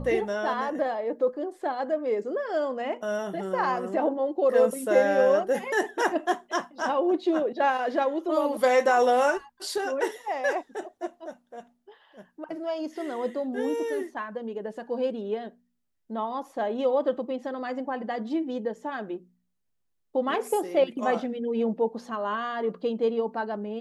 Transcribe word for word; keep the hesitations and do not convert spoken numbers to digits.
Tem nada, né? Cansada, eu tô cansada mesmo. Não, né? Você sabe, se Aham, arrumar um coroa do interior, cansada. né? Já útil, já, já usa O logo velho da lancha. Pois é. Mas não é isso, não. Eu tô muito cansada, amiga, dessa correria. Nossa, e outra, eu tô pensando mais em qualidade de vida, sabe? Por Eu mais que eu sei sei, que vai ó. diminuir um pouco o salário, porque interior paga menos.